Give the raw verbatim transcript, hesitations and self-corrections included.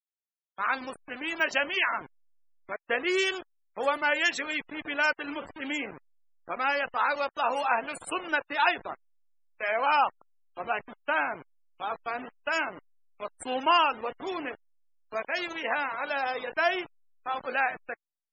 مع المسلمين جميعا، والدليل هو ما يجري في بلاد المسلمين وما يتعرض له أهل السنة أيضا، العراق وباكستان وأفغانستان والصومال وتونس وغيرها على يدي هؤلاء التكفيريين.